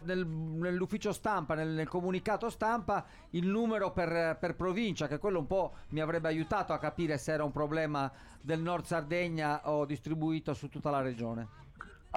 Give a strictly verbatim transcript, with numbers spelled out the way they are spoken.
nel, nell'ufficio stampa, nel, nel comunicato stampa, il numero per, per provincia, che quello un po' mi avrebbe aiutato a capire se era un problema del Nord Sardegna o distribuito su tutta la regione.